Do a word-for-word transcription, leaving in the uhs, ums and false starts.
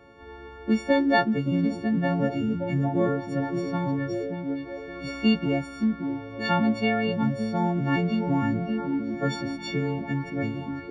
We sang that the unison melody in the words of the song. C B S Commentary on Psalm ninety-one, verses two and three.